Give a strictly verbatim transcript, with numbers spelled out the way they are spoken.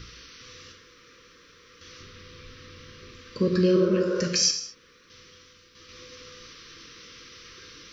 Кот Леопольд такси.